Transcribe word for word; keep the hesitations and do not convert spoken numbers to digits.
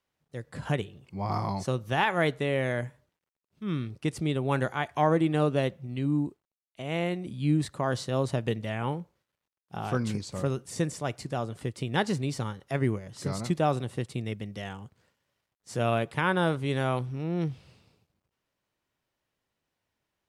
they're cutting. Wow. So that right there, hmm, gets me to wonder. I already know that new and used car sales have been down uh, for Nissan for, since like two thousand fifteen. Not just Nissan, everywhere. Since two thousand fifteen, they've been down. So it kind of, you know, hmm,